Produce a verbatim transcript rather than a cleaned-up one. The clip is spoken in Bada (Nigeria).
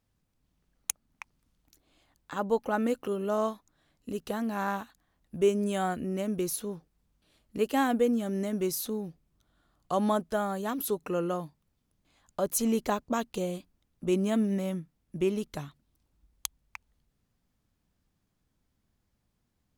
Abo klamiklo lo likianga benyiam nnem besu. Likianga benyiam nnem besu. Omotan yam soklolo. Otilika kpake benyiam nnem belika.